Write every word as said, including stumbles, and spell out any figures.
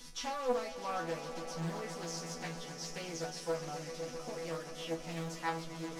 Cello-like largo with its noiseless suspension stays us for a moment in the courtyard of Chopin's house view.